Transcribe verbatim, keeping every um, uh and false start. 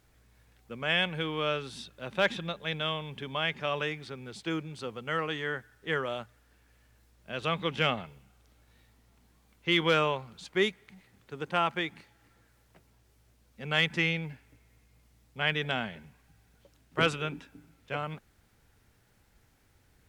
the man who was affectionately known to my colleagues and the students of an earlier era as Uncle John. He will speak to the topic in nineteen ninety-nine. President John.